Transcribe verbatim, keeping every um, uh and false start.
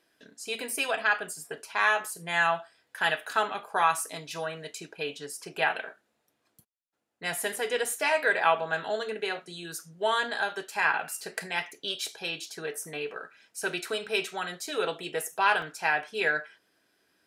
So you can see what happens is the tabs now kind of come across and join the two pages together. Now, since I did a staggered album, I'm only going to be able to use one of the tabs to connect each page to its neighbor. So between page one and two, it'll be this bottom tab here.